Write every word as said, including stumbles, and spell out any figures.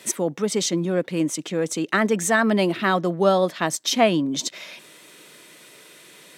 for British and European security and examining how the world has changed.